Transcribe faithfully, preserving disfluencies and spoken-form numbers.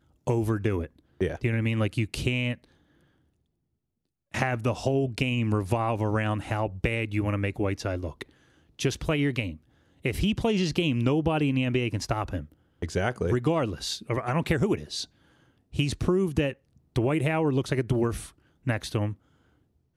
overdo it. Yeah. Do you know what I mean? Like, you can't have the whole game revolve around how bad you want to make Whiteside look. Just play your game. If he plays his game, nobody in the N B A can stop him. Exactly. Regardless. I don't care who it is. He's proved that Dwight Howard looks like a dwarf next to him.